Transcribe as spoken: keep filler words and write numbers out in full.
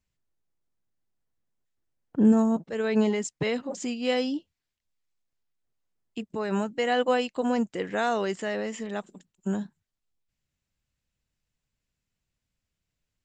No, pero en el espejo sigue ahí y podemos ver algo ahí como enterrado. Esa debe ser la fortuna.